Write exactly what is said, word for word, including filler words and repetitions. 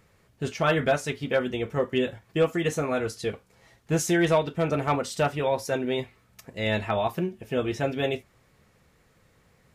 Just try your best to keep everything appropriate. Feel free to send letters too. This series all depends on how much stuff you all send me and how often. If nobody sends me anything,